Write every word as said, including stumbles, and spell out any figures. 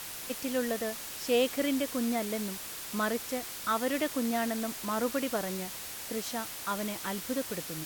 വയറ്റിലുള്ളത് ശേഖറിന്റെ കുഞ്ഞല്ലെന്നും മറിച്ച് അവരുടെ കുഞ്ഞാണെന്നും മറുപടി പറഞ്ഞ് തൃഷ അവനെ അത്ഭുതപ്പെടുത്തുന്നു.